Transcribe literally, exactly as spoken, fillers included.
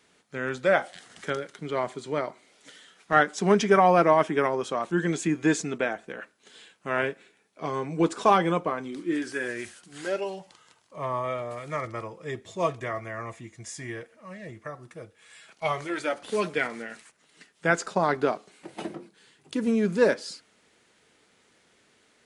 there's that. That comes off as well. Alright, so once you get all that off, you get all this off, you're going to see this in the back there. Alright, um, what's clogging up on you is a metal, uh, not a metal, a plug down there. I don't know if you can see it. Oh yeah, you probably could. Um, there's that plug down there. That's clogged up, giving you this.